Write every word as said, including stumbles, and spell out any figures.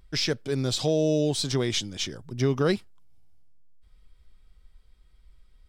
leadership in this whole situation this year. Would you agree?